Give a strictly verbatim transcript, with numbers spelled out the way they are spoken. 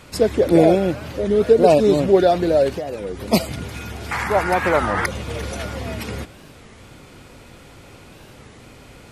Second, mm. When you take the skills right, board and be like, you what, what, what,